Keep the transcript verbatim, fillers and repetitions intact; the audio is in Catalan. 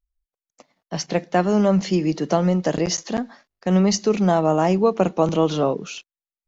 Es tractava d'un amfibi totalment terrestre que només tornava a l'aigua per pondre els ous.